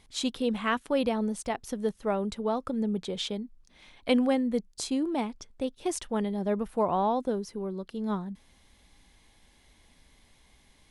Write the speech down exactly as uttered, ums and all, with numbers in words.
She came halfway down the steps of the throne to welcome the magician, and when the two met, they kissed one another before all those who were looking on.